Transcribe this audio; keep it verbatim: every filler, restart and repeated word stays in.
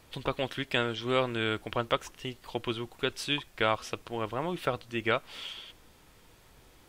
tourne pas contre lui, qu'un joueur ne comprenne pas que cette technique repose beaucoup là-dessus, car ça pourrait vraiment lui faire du dégât.